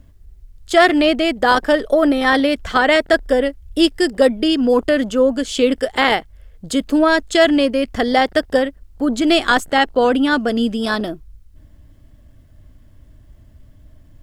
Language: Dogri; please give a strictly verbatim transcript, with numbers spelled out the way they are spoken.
झरने दे दाखल होने आह्‌ले थाह्‌रै तक्कर इक गड्डी मोटर जोग सिड़क ऐ, जित्थुआं झरने दे थल्लै तक्कर पुज्जने आस्तै पौड़ियां बनी दियां न।